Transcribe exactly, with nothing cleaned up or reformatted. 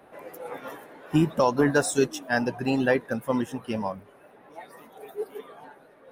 He toggled the switch and the green light confirmation came on.